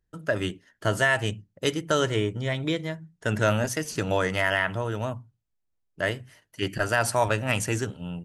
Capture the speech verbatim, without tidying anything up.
Tại vì thật ra thì editor thì như anh biết nhá, thường thường nó sẽ chỉ ngồi ở nhà làm thôi đúng không? Đấy, thì thật ra so với cái ngành xây dựng